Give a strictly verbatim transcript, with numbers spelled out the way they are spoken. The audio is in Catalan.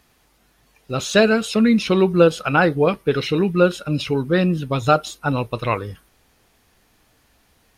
Les ceres són insolubles en aigua però solubles en solvents basats en el petroli.